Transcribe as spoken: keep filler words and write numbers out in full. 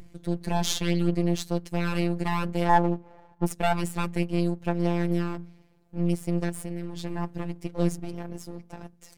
Tu troše, ljudi nešto otvaraju, grade, ali bez prave strategije upravljanja mislim da se ne može napraviti ozbiljan rezultat.